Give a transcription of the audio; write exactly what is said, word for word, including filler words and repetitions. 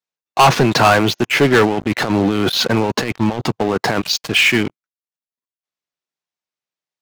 Oftentimes, the trigger will become loose and will take multiple attempts to shoot.